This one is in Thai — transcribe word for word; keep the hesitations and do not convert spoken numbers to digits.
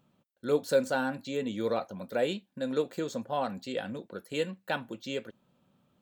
ลูกเซินซานเจียนิยุรัฐมนตรีหนึ่งลูกคิวสมพรเจียอนุประเทศกัมพูชี